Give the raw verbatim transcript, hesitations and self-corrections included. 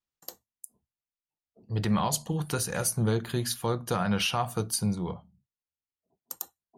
Mit dem Ausbruch des Ersten Weltkriegs folgte eine scharfe Zensur.